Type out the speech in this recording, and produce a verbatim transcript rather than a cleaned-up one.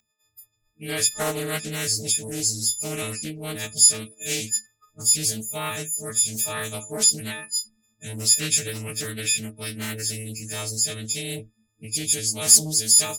You guys probably recognize Mister Reese's photo in one episode eight of season five, Fortune Fire the Horseman Act, and was featured in the winter edition of Blade magazine in two thousand seventeen. He teaches lessons in South